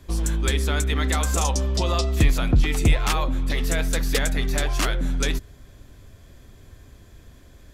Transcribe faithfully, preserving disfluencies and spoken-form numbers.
你想點樣交收 ？Pull up 戰神 G T R， 停車熄匙停車場，你。